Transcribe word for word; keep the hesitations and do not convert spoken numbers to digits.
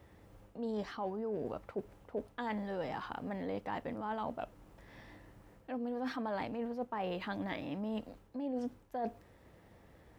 มีเขาอยู่แบบทุกทุกอันเลยอะค่ะมันเลยกลายเป็นว่าเราแบบเราไม่รู้จะทำอะไรไม่รู้จะไปทางไหนไม่ไม่รู้จะ